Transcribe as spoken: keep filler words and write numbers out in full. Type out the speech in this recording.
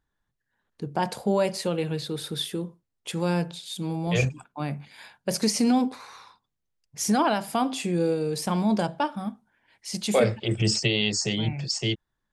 de pas trop être sur les réseaux sociaux. Tu vois, ce moment, je, Ok. ouais. Parce que sinon, pff, sinon à la fin, tu, euh, c'est un monde à part, hein. Si tu fais Ouais, pas, et puis c'est c'est hyp- ouais. c'est